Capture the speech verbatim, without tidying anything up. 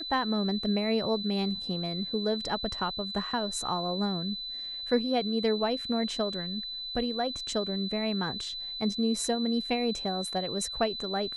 At that moment the merry old man came in, who lived up atop of the house all alone, for he had neither wife nor children, but he liked children very much, and knew so many fairy tales that it was quite delightful.